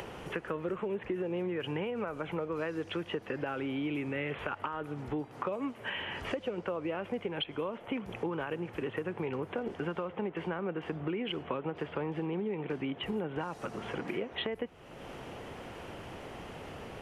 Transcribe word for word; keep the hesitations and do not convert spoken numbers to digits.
To kao vrhunski zanimljiv, jer nema baš mnogo veze, čućete da li ili ne sa azbukom. Sve će vam to objasniti naši gosti u narednih pedesetak minuta, zato ostanite s nama da se bliže upoznate s ovim zanimljivim gradićem na zapadu Srbije. Šetajte